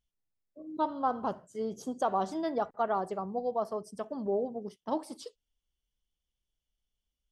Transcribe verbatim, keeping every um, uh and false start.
맛만 봤지. 진짜 맛있는 약과를 아직 안 먹어봐서 진짜 꼭 먹어보고 싶다. 혹시 추,